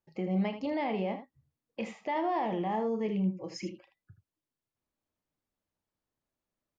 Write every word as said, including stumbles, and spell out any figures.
de maquinaria estaba al lado del imposible.